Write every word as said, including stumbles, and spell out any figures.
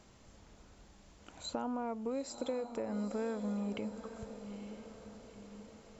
самое быстрое тнв в мире